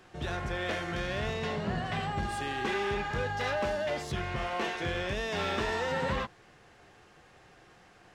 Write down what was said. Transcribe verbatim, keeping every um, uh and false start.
Bien t'aimer, s'il peut te supporter.